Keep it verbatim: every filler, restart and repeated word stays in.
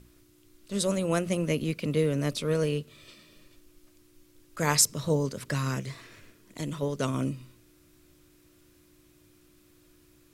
There's only one thing that you can do, and that's really grasp a hold of God and hold on.